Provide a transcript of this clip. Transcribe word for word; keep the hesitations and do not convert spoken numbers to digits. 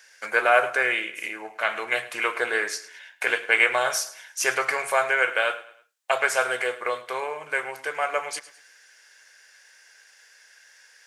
del arte y, y buscando un estilo que les, que les pegue más. Siento que un fan de verdad, a pesar de que de pronto le guste más la música